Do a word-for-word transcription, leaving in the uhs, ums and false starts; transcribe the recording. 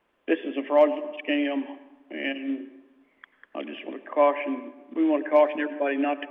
this is a fraudulent scam, and I just want to caution, we want to caution everybody not to